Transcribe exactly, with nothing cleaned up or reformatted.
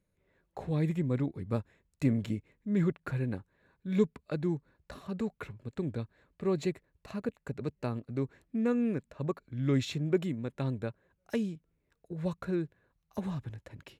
ꯈ꯭ꯋꯥꯏꯗꯒꯤ ꯃꯔꯨꯑꯣꯏꯕ ꯇꯤꯝꯒꯤ ꯃꯤꯍꯨꯠ ꯈꯔꯅ ꯂꯨꯞ ꯑꯗꯨ ꯊꯥꯗꯣꯛꯈ꯭ꯔꯕ ꯃꯇꯨꯡꯗ ꯄ꯭ꯔꯣꯖꯦꯛ ꯊꯥꯒꯠꯀꯗꯕ ꯇꯥꯡ ꯑꯗꯨ ꯅꯪꯅ ꯊꯕꯛ ꯂꯣꯏꯁꯤꯟꯕꯒꯤ ꯃꯇꯥꯡꯗ ꯑꯩ ꯋꯥꯈꯜ ꯑꯋꯥꯕꯅ ꯊꯟꯈꯤ꯫